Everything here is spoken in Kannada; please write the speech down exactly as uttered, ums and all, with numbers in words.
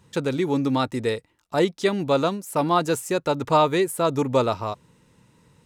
ದಲ್ಲಿ ಒಂದು ಮಾತಿದೆ, ಐಕ್ಯಂ ಬಲಂ ಸಮಾಜಸ್ಯ ತದ್ಭಾವೇ ಸ ದುರ್ಬಲಃ.